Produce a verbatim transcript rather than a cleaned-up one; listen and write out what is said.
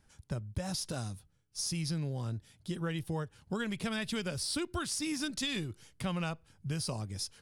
the best of season one. Get ready for it. We're going to be coming at you with a super season two coming up this August.